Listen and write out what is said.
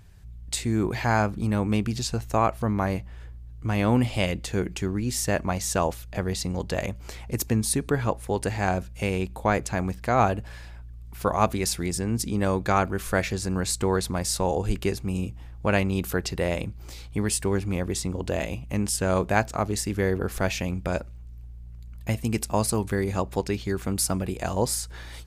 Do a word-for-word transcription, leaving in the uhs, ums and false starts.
to have, you know, maybe just a thought from my my own head to, to reset myself every single day. It's been super helpful to have a quiet time with God for obvious reasons. You know, God refreshes and restores my soul. He gives me what I need for today. He restores me every single day. And so that's obviously very refreshing, but I think it's also very helpful to hear from somebody else.